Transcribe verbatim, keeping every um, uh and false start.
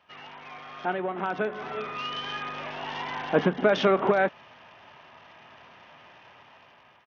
Anyone has it? It's a special request.